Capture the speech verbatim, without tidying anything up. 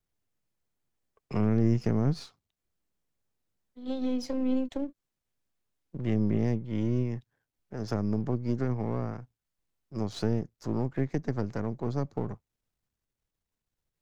¿Y qué más? Y Jason, bien, ¿y tú? Bien, bien, aquí pensando un poquito en joda. No sé, ¿tú no crees que te faltaron cosas por,